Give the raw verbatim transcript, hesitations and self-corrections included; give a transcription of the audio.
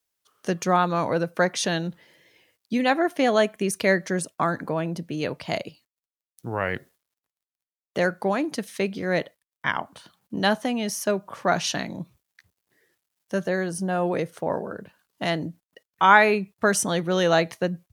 the drama or the friction, you never feel like these characters aren't going to be okay. Right. They're going to figure it out. Nothing is so crushing that there is no way forward. And I personally really liked the